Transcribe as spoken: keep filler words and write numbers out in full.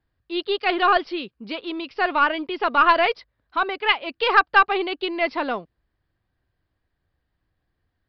ई की कहि रहल छी जे ई मिक्सर वारंटीसँ बाहर अछि? हम एकरा एके हप्ता पहिने किनने छलहुँ!